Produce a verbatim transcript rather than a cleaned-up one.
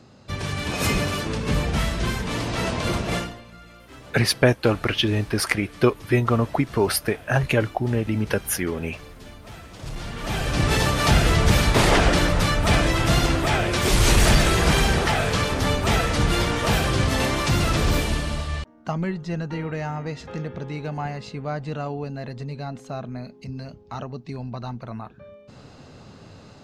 Rispetto al precedente scritto vengono qui poste anche alcune limitazioni. Tamil ജനതയുടെ ആവേശത്തിന്റെ പ്രതീകമായ ശിവാജി റാവു എന്ന രജനികാന്ത് സാറിന് ഇന്ന് അറുപത്തി ഒമ്പതാം പിറന്നാൾ.